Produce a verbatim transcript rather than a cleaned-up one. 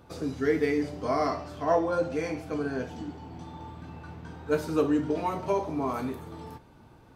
And Dre Days box. Hardware Games coming at you. This is a reborn Pokemon.